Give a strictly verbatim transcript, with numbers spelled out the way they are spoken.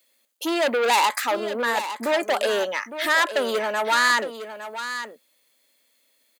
พี่ดูแล account นี้มาด้วยตัวเองอ่ะห้าปีแล้วนะว่าน